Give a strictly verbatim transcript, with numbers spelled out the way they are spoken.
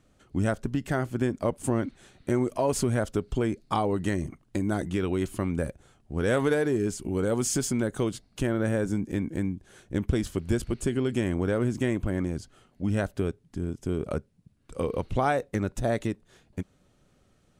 We have to be confident up front, and we also have to play our game and not get away from that. Whatever that is, whatever system that Coach Canada has in, in, in, in place for this particular game, whatever his game plan is, we have to, to, to uh, uh, apply it and attack it.